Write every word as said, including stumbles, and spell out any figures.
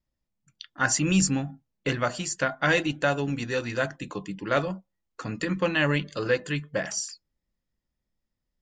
Asimismo, el bajista ha editado un video didáctico titulado "Contemporary Electric Bass".